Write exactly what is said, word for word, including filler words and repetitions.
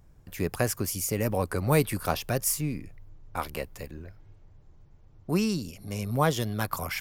Tu es presque aussi célèbre que moi et tu craches pas dessus, argua-t-elle. Oui, mais moi je ne m'accroche